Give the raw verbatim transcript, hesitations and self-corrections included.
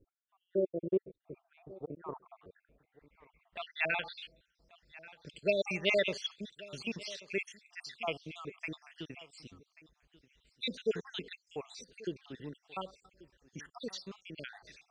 Aliás, Portugal lidera os índices de preços dos Estados Unidos em dois mil e vinte e cinco. Entre dois mil e catorze e dois mil e vinte e quatro, os preços nominais